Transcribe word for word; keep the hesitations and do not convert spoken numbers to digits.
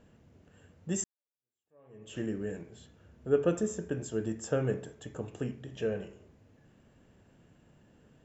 This strong and chilly winds, the participants were determined to complete the journey.